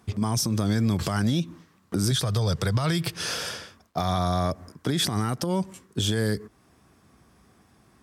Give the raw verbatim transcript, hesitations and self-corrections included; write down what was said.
Mal som tam jednu pani, zišla dole pre balík a prišla na to, že